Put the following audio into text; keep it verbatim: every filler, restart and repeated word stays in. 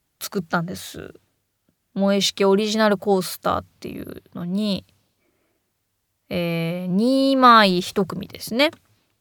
作ったんです。萌え式オリジナルコースターっていうのに、えー、にまいいち組ですね。